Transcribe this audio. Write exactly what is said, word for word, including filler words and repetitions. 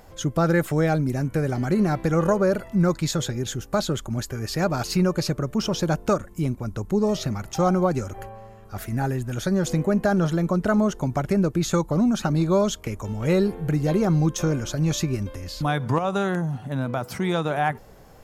Su padre fue almirante de la Marina, pero Robert no quiso seguir sus pasos como este deseaba, sino que se propuso ser actor y en cuanto pudo se marchó a Nueva York. A finales de los años cincuenta nos le encontramos compartiendo piso con unos amigos que, como él, brillarían mucho en los años siguientes. My brother and about three other actors.